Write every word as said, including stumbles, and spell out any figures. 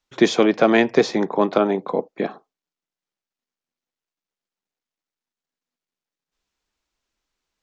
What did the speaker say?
Gli adulti solitamente si incontrano in coppia.